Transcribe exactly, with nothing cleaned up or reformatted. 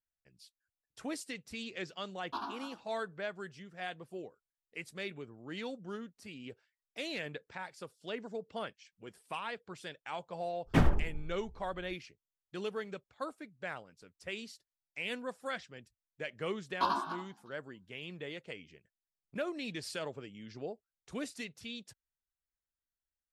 Twisted Tea is unlike any hard beverage you've had before. It's made with real brewed tea and packs a flavorful punch with five percent alcohol and no carbonation, delivering the perfect balance of taste and refreshment that goes down smooth for every game day occasion. No need to settle for the usual. Twisted Tea